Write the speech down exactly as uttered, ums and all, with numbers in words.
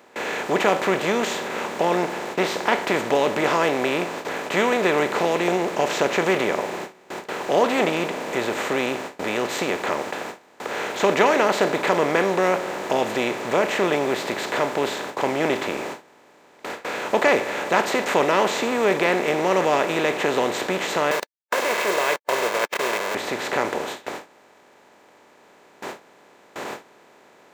which I produce on this active board behind me during the recording of such a video. All you need is a free V L C account. So join us and become a member of the Virtual Linguistics Campus community. Okay, that's it for now. See you again in one of our e-lectures on speech science, and if you like, on the Virtual Linguistics Campus.